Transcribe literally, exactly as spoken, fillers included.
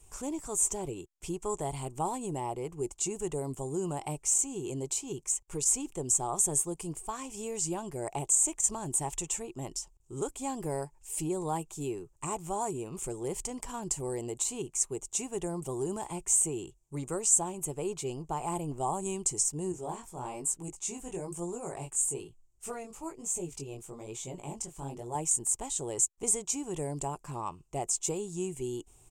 Clinical study, people that had volume added with Juvederm Voluma X C in the cheeks perceived themselves as looking five years younger at six months after treatment. Look younger, feel like you. Add volume for lift and contour in the cheeks with Juvederm Voluma X C. Reverse signs of aging by adding volume to smooth laugh lines with Juvederm Volure X C. For important safety information and to find a licensed specialist, visit Juvederm dot com. That's J U V